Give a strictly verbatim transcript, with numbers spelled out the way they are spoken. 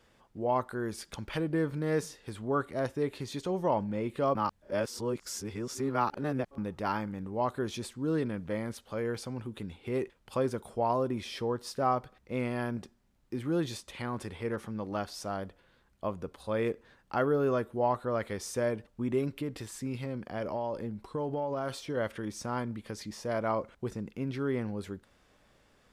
Walker's competitiveness, his work ethic, his just overall makeup, not best looks, he'll see that, and then on the diamond, Walker is just really an advanced player, someone who can hit, plays a quality shortstop, and is really just a talented hitter from the left side of the plate. I really like Walker. Like I said, we didn't get to see him at all in Pro Ball last year after he signed because he sat out with an injury and was re-